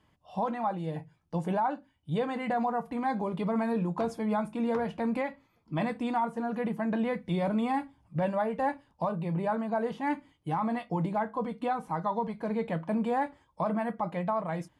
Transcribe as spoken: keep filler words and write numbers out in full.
होने वाली है। तो फिलहाल ये मेरी डेमो रफ टीम है। गोलकीपर मैंने लुकास फेबियांस्की लिए वेस्ट हैम के, मैंने तीन आर्सेनल के डिफेंडर लिए, टियर्नी है, बेन वाइट है और गैब्रियल मैगालिश हैं। यहाँ मैंने ओडिगार्ड को पिक किया, साका को पिक करके कैप्टन किया है और मैंने पकेटा और राइस